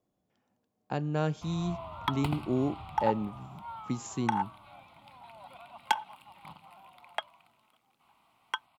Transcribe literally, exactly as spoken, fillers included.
Anahi Linwood and Vicie